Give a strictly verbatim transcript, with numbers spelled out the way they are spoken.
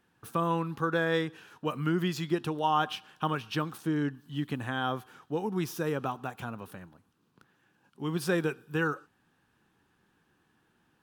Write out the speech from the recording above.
phone per day, what movies you get to watch, how much junk food you can have, what would we say about that kind of a family? We would say that they're